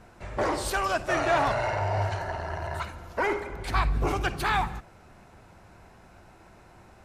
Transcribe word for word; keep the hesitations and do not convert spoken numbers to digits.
Settle that thing down! Cut from the tower!